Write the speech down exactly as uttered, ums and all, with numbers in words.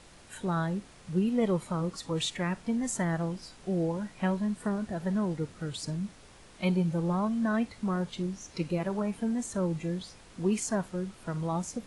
flight, we little folks were strapped in the saddles or held in front of an older person, and in the long night marches to get away from the soldiers we suffered from loss of